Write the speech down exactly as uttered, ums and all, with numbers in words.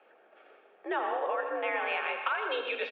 No, ordinarily I... I need you to